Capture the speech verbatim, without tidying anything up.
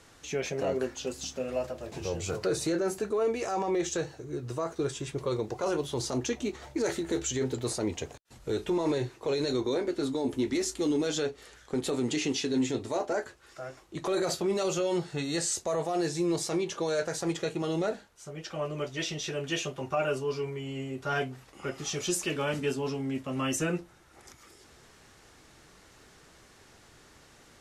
osiem tak. nagród przez cztery lata praktycznie. Dobrze, to jest jeden z tych gołębi, a mamy jeszcze dwa, które chcieliśmy kolegom pokazać, bo to są samczyki i za chwilkę przyjdziemy też do samiczek. Tu mamy kolejnego gołębia, to jest gołąb niebieski o numerze końcowym tysiąc siedemdziesiąt dwa, tak? Tak. I kolega wspominał, że on jest sparowany z inną samiczką, a ta samiczka jaki ma numer? Samiczka ma numer tysiąc siedemdziesiąt, tą parę złożył mi, tak jak praktycznie wszystkie gołębie złożył mi pan Majsen.